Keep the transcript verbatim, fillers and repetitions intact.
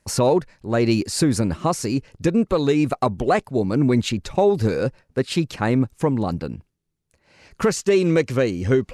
Sold, Lady Susan Hussey didn't believe a black woman when she told her that she came from London. Christine McVie, who